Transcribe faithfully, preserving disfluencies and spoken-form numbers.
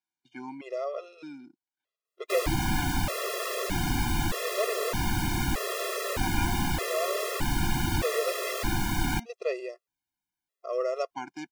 yo miraba el... lo que... le traía. Ahora la parte